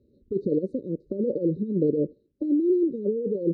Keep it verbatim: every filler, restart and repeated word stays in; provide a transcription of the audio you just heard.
که کلاس اطفال الهام بره و منم قراره به